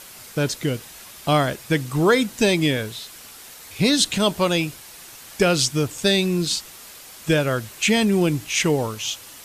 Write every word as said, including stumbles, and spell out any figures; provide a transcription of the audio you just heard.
That's good. All right. The great thing is his company does the things that are genuine chores.